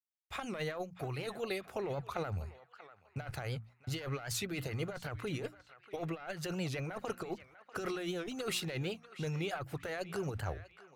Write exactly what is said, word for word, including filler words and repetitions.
फाननायाव गले गले फल' आप खालामो नाथाय जेब्ला सिबिथायनि बाथ्रा फैयो अब्ला जोंनि जेंनाफोरखौ गोरलैयै नेवसिनायनि नोंनि आखुथाया गोमोथाव